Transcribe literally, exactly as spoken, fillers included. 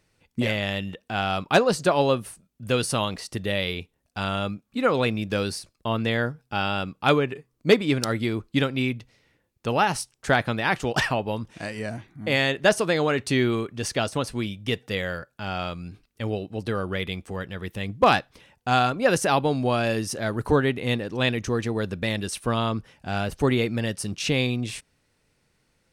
Yeah. And um, I listened to all of those songs today. Um, you don't really need those on there. Um, I would maybe even argue you don't need the last track on the actual album. Uh, yeah. Mm. And that's something I wanted to discuss once we get there. Um, and we'll, we'll do our rating for it and everything. But, um, yeah, this album was uh, recorded in Atlanta, Georgia, where the band is from. Uh, forty-eight minutes and change.